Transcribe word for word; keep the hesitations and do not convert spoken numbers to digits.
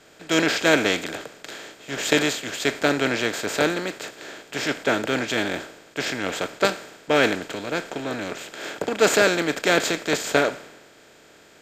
dönüşlerle ilgili. Yükseliş yüksekten dönecekse sell limit, düşükten döneceğini düşünüyorsak da buy limit olarak kullanıyoruz. Burada sell limit gerçekleşse